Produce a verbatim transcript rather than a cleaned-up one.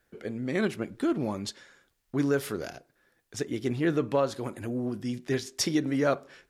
and management, good ones, we live for that. Is that you can hear the buzz going, and ooh, the, there's teeing me up